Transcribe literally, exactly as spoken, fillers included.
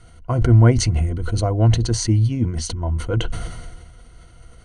I've been waiting here because I wanted to see you, Mister Mumford.